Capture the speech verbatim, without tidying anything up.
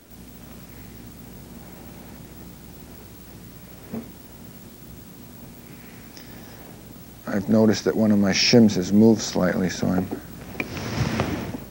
I've noticed that one of my shims has moved slightly, so I'm